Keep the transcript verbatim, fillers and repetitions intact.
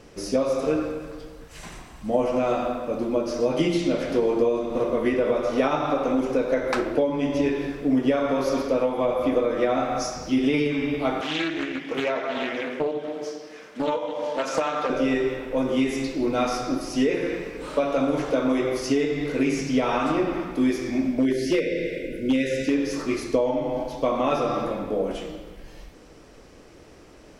Сестры, можно подумать, логично, что должен проповедовать я, потому что, как вы помните, у меня после второго февраля с елеем обильный и приятный опыт. Но на самом деле он есть у нас у всех, потому что мы все христиане, то есть мы все вместе с Христом, с помазанником Божьим.